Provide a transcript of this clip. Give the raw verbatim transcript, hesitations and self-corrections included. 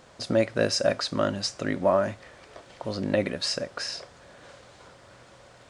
Let's make this x minus three y equals negative six.